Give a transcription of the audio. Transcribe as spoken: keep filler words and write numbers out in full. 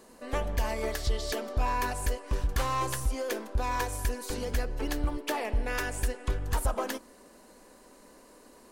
Nakaya sheshem passe, passe you and passe. Since you have been um try and nase, as a bunny.